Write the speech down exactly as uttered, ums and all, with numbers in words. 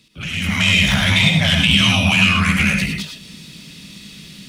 Leave me hanging and you will regret it.